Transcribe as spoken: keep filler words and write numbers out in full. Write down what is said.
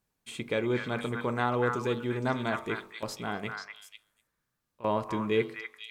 sikerült, mert amikor nála volt az egy gyűrű, nem merték használni a tündék.